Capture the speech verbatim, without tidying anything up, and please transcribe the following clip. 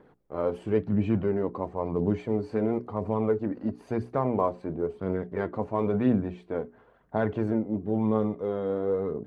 Ee, sürekli bir şey dönüyor kafanda. Bu şimdi senin kafandaki bir iç sesten bahsediyorsun. Hani ya kafanda değildi işte. Herkesin bulunan